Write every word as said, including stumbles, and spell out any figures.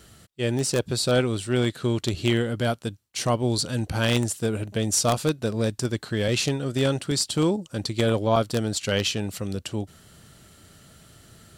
Yeah, in this episode, it was really cool to hear about the troubles and pains that had been suffered that led to the creation of the Untwist tool, and to get a live demonstration from the tool.